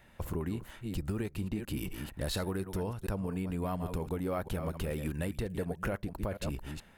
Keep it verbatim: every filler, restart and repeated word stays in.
bũrũri Kithure Kindiki nĩ acagũrĩtwo ta mũnini wa mũtongoria wa kĩama kĩa United Democratic Party